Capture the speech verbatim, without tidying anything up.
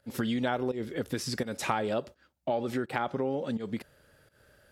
for you, Natalie, if, if this is going to tie up all of your capital and you'll be